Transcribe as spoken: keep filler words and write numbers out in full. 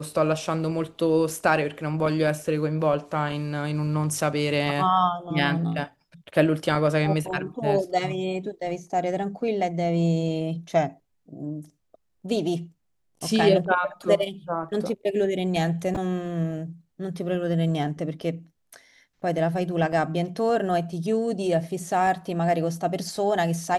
sto lasciando molto stare perché non voglio essere coinvolta in, in un non sapere No, no, no. niente, perché è l'ultima cosa che mi Tu, serve tu adesso. devi, tu devi stare tranquilla e devi, cioè, mh, vivi, ok? Sì, Non ti esatto, precludere, non ti esatto. precludere niente, non, non ti precludere niente perché poi te la fai tu la gabbia intorno e ti chiudi a fissarti magari con sta persona che sai